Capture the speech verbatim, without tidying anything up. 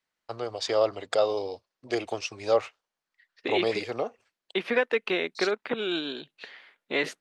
Ando demasiado al mercado del consumidor Sí, fi promedio, ¿no? y fíjate que creo que el,